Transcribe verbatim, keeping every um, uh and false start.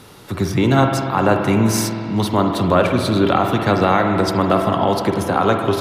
gesehen hat. Allerdings muss man zum Beispiel zu Südafrika sagen, dass man davon ausgeht, dass der allergrößte